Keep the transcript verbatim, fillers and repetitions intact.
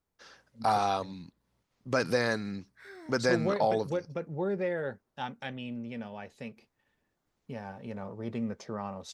Um, but then, but then so were, all but, of but, but were there? Um, I mean, you know, I think, yeah, you know, reading the Toronto